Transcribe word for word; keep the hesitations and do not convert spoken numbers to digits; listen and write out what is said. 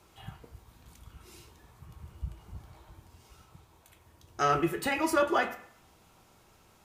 Um, if it tangles up like